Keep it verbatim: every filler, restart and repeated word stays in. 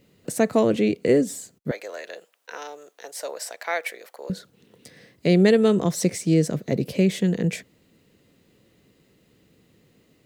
psychology is regulated, um, and so is psychiatry, of course. A minimum of six years of education and training.